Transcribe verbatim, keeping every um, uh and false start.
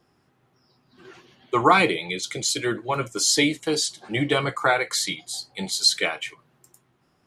The riding is considered one of the safest New Democratic seats in Saskatchewan.